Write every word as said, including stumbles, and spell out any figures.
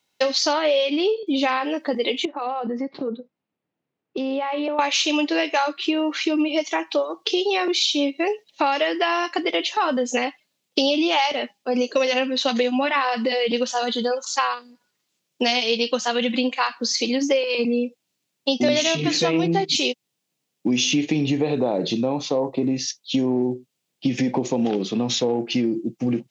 Eu só ele, já na cadeira de rodas e tudo. E aí eu achei muito legal que o filme retratou quem é o Steven fora da cadeira de rodas, né? Quem ele era. Ele, como ele era uma pessoa bem-humorada, ele gostava de dançar, né? Ele gostava de brincar com os filhos dele. Então o ele Stephen, era uma pessoa muito ativa. O Stephen de verdade, não só aqueles que, o, que ficou famoso, não só o que o público